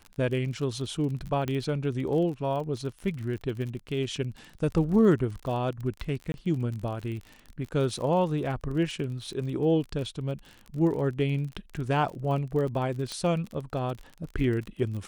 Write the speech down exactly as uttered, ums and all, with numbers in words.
That angels assumed bodies under the old law was a figurative indication that the Word of God would take a human body, because all the apparitions in the Old Testament were ordained to that one whereby the Son of God appeared in the